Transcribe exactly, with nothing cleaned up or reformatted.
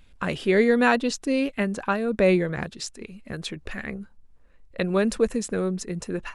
"I hear your majesty, and I obey your majesty," answered Pang, and went with his gnomes into the